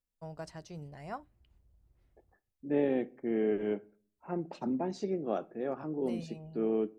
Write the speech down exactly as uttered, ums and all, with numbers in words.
경우가 자주 있나요? 네, 그, 한 반반씩인 것 같아요. 한국 네. 음식도